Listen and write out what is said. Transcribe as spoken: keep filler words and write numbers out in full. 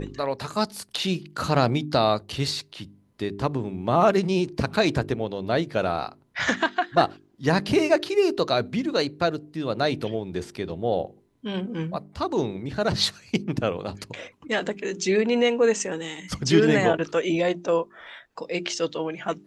だろう、高槻から見た景色って多分周りに高い建物ないからまあ夜景が綺麗とかビルがいっぱいあるっていうのはないと思うんですけども、うんうんまあ、多分見晴らしはいいんだろうなと。いやだけどじゅうにねんごですよね。じゅうねんあると意外とこう駅とともに発